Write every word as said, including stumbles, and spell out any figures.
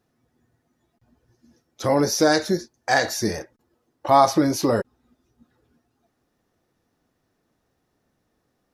Tony Saxton's accent, possibly slurred.